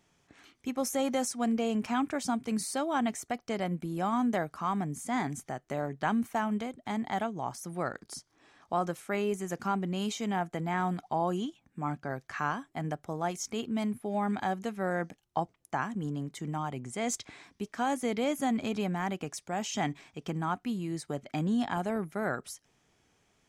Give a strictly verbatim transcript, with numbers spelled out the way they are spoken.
People say this when they encounter something so unexpected and beyond their common sense that they're dumbfounded and at a loss of words. While the phrase is a combination of the noun 어이, marker 가, and the polite statement form of the verb 없다, meaning to not exist, because it is an idiomatic expression, it cannot be used with any other verbs.